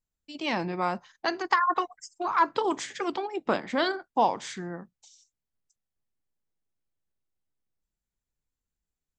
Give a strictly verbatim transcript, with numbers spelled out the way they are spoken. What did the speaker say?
一点，对吧？但但大家都说啊，豆汁这个东西本身不好吃。